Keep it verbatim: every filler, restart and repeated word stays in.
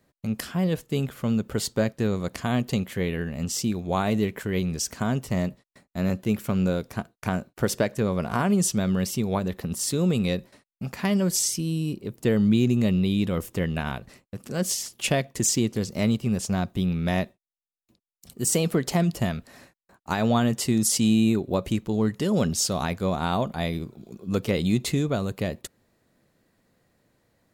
and kind of think from the perspective of a content creator and see why they're creating this content, and then think from the co- co- perspective of an audience member and see why they're consuming it, and kind of see if they're meeting a need or if they're not. If, let's check to see if there's anything that's not being met. The same for Temtem. I wanted to see what people were doing, so I go out, I look at YouTube, I look at